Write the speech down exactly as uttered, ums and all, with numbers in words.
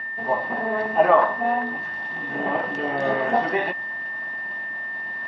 Bon. Alors, le, le, je vais...